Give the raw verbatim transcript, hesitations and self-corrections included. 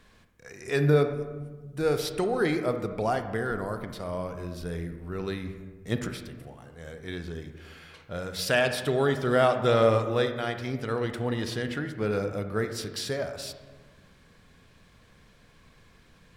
And the the story of the black bear in Arkansas is a really interesting one. It is a A sad story throughout the late nineteenth and early twentieth centuries, but a, a great success.